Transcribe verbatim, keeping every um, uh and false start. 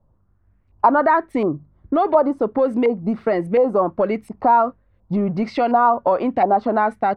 Another thing, nobody suppose make difference based on political, jurisdictional or international status.